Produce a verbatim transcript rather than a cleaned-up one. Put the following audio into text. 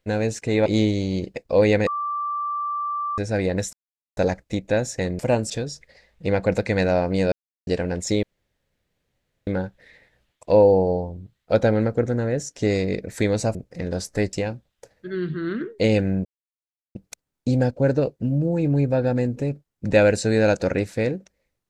una vez que iba y obviamente habían estalactitas en Francios y me acuerdo que me daba miedo y era una encima. O, o también me acuerdo una vez que fuimos a en los Tetia Ujú. em, y me acuerdo muy muy vagamente de haber subido a la Torre Eiffel